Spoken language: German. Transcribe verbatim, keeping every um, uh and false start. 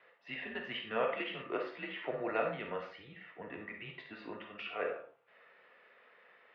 Sie findet sich nördlich und östlich vom Mulanje-Massiv und im Gebiet des unteren Shire.